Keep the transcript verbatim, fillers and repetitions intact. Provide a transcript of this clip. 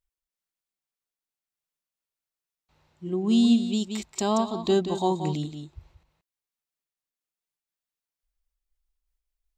Louis-Victor de Broglie.